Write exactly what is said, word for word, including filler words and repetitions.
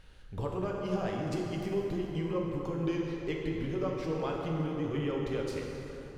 ঘটনা ইহাই যে ইতিমধ্যে ইউরোপ ভূখণ্ডের একটি বৃহদাংশ মার্কিন বিরোধী হইয়া উঠিয়াছে।